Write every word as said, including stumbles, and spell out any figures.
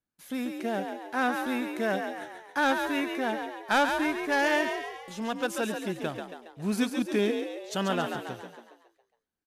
Africa, Africa, Africa, Africa. Je m'appelle Salif Keita. Vous écoutez Channel Africa.